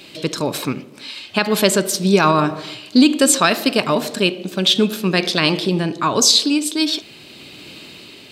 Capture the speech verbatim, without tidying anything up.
betroffen. Herr Professor Zwiauer, liegt das häufige Auftreten von Schnupfen bei Kleinkindern ausschließlich